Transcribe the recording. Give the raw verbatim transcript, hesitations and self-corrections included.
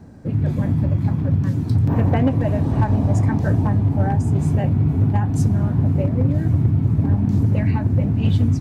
If it weren't for the comfort fund. The benefit of having this comfort fund for us is that that's not a barrier. Um, there have been patients